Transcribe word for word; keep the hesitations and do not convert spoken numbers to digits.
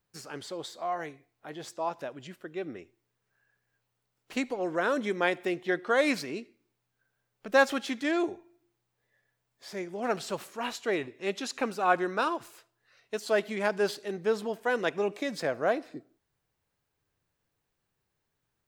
Jesus, I'm so sorry. I just thought that. Would you forgive me? People around you might think you're crazy, but that's what you do. Say, Lord, I'm so frustrated. And it just comes out of your mouth. It's like you have this invisible friend like little kids have, right?